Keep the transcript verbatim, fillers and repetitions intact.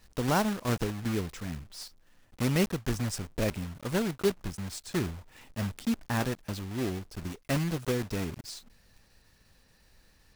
The latter are the real tramps. They make a business of begging, a very good business too, and keep at it as a rule to the end of their days.